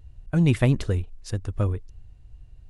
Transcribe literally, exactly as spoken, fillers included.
"Only faintly," said the poet.